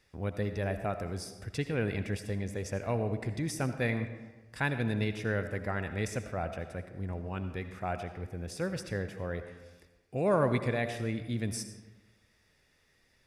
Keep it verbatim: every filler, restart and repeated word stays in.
What they did, I thought that was particularly interesting, is they said, oh, well, we could do something kind of in the nature of the Garnet Mesa project, like, you know, one big project within the service territory, or we could actually even